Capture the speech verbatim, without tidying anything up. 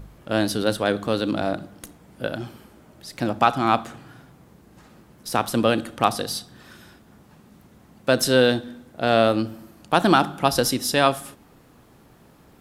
And so that's why we call them a, a, it's kind of a bottom-up subsymbolic process. But uh, um, bottom-up process itself